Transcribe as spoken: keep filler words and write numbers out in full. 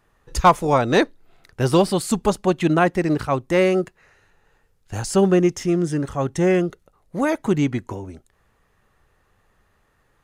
Tough one, eh? There's also SuperSport United in Gauteng. There are so many teams in Gauteng. Where could he be going?